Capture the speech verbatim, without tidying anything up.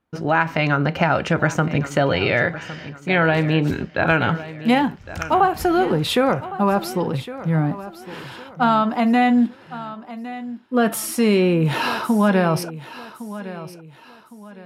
laughing on the couch over something silly or, you know what I mean? I don't know. Yeah. Oh, absolutely. Sure. Oh, absolutely. You're right. Um, and then, um, and then let's see what else. What else? What else?